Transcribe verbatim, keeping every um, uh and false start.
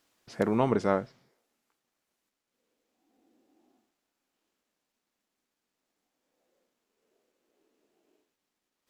ser un hombre, ¿sabes?